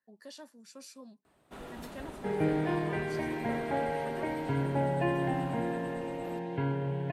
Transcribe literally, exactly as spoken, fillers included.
وكشف وشوشهم لما كانوا في الفيلا.